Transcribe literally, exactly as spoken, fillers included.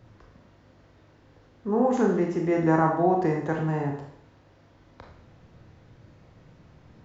Нужен ли тебе для работы интернет?